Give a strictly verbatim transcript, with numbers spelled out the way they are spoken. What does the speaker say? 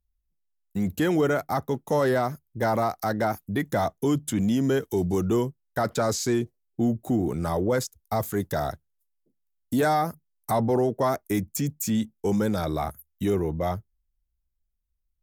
nke nwere akụkọ ya gara aga dịka otu n'ime obodo kachasị ukwuu na West Africa, ya abụrụkwa etiti omenala Yoruba.